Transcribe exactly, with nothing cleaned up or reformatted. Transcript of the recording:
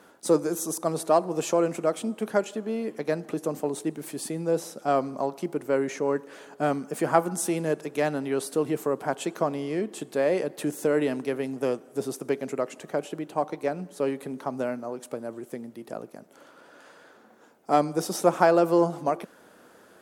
So this is going to start with a short introduction to CouchDB. Again, please don't fall asleep if you've seen this. Um, I'll keep it very short. Um, if you haven't seen it, again, and you're still here for ApacheCon E U, today at two thirty I'm giving the, this is the big introduction to CouchDB talk again, so you can come there and I'll explain everything in detail again. Um, this is the high-level market.